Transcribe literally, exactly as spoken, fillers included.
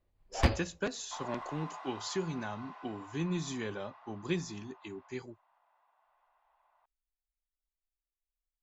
Cette espèce se rencontre au Suriname, au Venezuela, au Brésil et au Pérou.